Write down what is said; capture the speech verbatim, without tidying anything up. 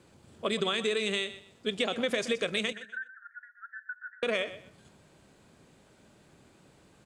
और ये दुआएं दे रहे हैं तो इनके हक में फैसले करने हैं है